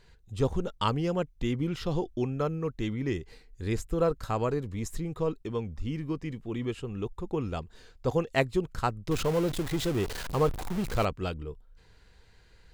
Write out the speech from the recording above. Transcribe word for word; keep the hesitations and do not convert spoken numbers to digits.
যখন আমি আমার টেবিল সহ অন্যান্য টেবিলে রেস্তোরাঁর খাবারের বিশৃঙ্খল এবং ধীরগতির পরিবেশন লক্ষ্য করলাম, তখন একজন খাদ্য সমালোচক হিসেবে আমার খুবই খারাপ লাগল।